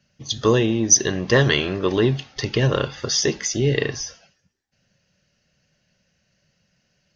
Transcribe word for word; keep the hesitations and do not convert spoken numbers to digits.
Blease and Deming lived together for six years.